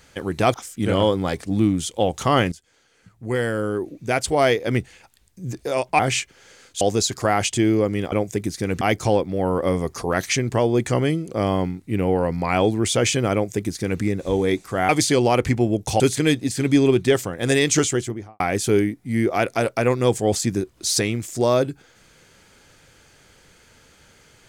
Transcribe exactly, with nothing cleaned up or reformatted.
reduction, you yeah. know, and like lose all kinds. Where that's why, I mean, uh, Ash, all this a crash too. I mean, I don't think it's going to be, I call it more of a correction probably coming, um, you know, or a mild recession. I don't think it's going to be an oh eight crash. Obviously, a lot of people will call, so it's going to, it's going to be a little bit different. And then interest rates will be high. So you, I, I, I don't know if we'll see the same flood